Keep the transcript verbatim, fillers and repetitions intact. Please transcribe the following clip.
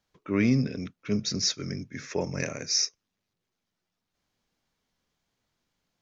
Green and crimson swimming before my eyes.